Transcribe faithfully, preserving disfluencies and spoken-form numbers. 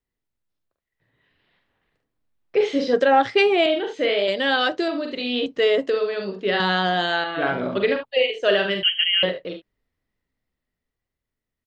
qué sé yo, trabajé, no sé, no, estuve muy triste, estuve muy angustiada, porque Claro. no fue solamente el